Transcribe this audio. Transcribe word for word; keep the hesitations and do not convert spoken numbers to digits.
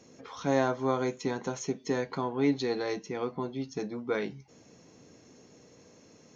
Après avoir été interceptée à Cambridge, elle a été reconduite à Dubaï.